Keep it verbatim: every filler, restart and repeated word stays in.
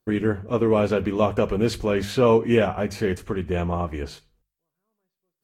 reader. Otherwise, I'd be locked up in this place. So, yeah, I'd say it's pretty damn obvious.